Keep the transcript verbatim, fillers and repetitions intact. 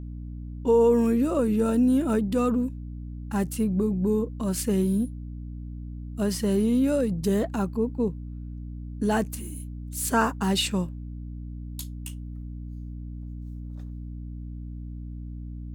Oòrùn yóò yọ ní Ọjọ́rú àti gbogbo ọ̀sẹ̀ yìí. Ọ̀sẹ̀ yìí yóò jẹ́ àkókò láti sá aṣọ.